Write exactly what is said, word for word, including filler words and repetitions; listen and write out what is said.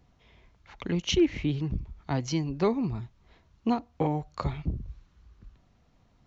включи фильм один дома на окко